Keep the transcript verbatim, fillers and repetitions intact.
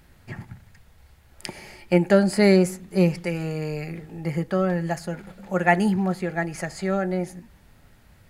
Entonces, este, desde todos los organismos y organizaciones